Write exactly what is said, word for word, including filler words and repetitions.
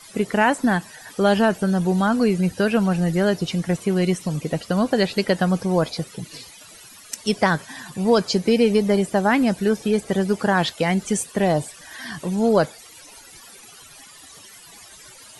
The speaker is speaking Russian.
прекрасно ложатся на бумагу, из них тоже можно делать очень красивые рисунки. Так что мы подошли к этому творчески. Итак, вот четыре вида рисования, плюс есть разукрашки, антистресс. Вот.